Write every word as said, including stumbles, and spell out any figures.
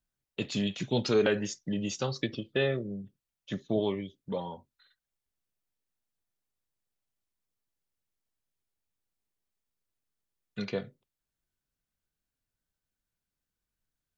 Et tu, tu comptes la, dis- les distances que tu fais ou tu cours juste, bon, ok,